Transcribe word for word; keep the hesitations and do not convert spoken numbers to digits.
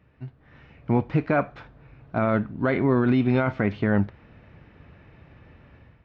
And we'll pick up uh, right where we're leaving off right here. And